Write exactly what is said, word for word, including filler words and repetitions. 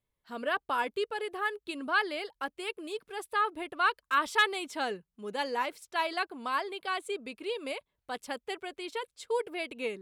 हमरा पार्टी परिधान किनबा लेल एतेक नीक प्रस्ताव भेटबाक आशा नहि छल मुदा लाइफस्टाइलक माल निकासी बिक्रीमे पचहत्तरि प्रतिशत छूट भेटि गेल।